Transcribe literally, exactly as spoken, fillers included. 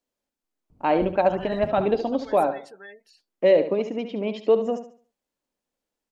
Aí, no caso aqui na minha família, somos quatro. Coincidentemente. É, coincidentemente, todas as